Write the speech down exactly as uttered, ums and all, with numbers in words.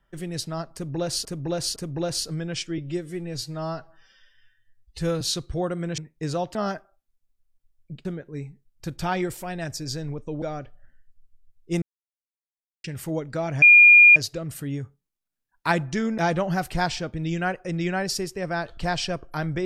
Giving is not to bless, to bless, to bless a ministry. Giving is not to support a ministry. Is ultimately to tie your finances in with the God in for what God has done for you. I do. I don't have Cash App in the United in the United States. They have Cash App. I'm based.